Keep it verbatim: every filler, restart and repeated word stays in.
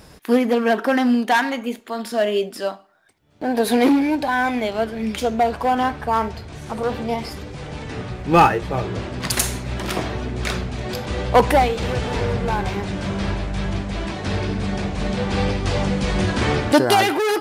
Fuori dal balcone mutande ti sponsorizzo. Tanto sono in mutande, vado in c'è il balcone accanto. Apro la finestra. Vai, fallo. Ok, io devo urlare. Dottore